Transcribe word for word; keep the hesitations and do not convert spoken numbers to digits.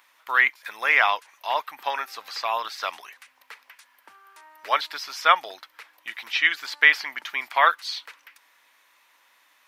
separate, and lay out all components of a solid assembly. Once disassembled, you can choose the spacing between parts,